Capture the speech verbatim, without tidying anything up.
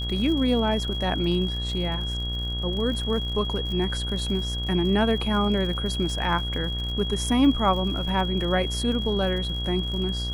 "Do you realize what that means?" she asked. "A Wordsworth booklet next Christmas, and another calendar the Christmas after, with the same problem of having to write suitable letters of thankfulness.